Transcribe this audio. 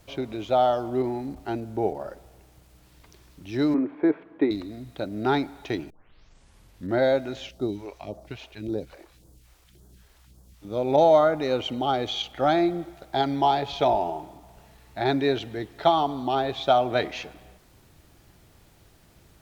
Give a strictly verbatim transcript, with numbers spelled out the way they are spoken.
who desire room and board. June fifteenth to nineteenth, Meredith School of Christian Living. The Lord is my strength and my song, and is become my salvation.